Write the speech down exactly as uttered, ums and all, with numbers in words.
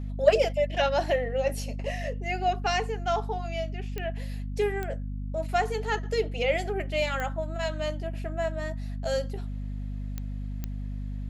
我也对他们很热情，结果发现到后面就是就是我发现他对别人都是这样，然后慢慢就是慢慢呃就